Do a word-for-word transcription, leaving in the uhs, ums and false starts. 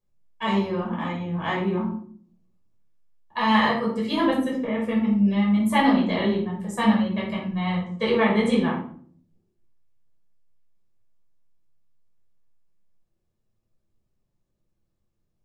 ايوه ايوه ايوه. آه كنت فيها بس في, في من من ثانوي تقريبا، في ثانوي ده كان ابتدائي واعدادي لا.